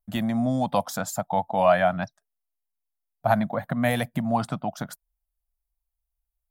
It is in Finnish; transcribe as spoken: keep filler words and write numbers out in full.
niin muutoksessa koko ajan, että vähän niin kuin ehkä meillekin muistutukseksi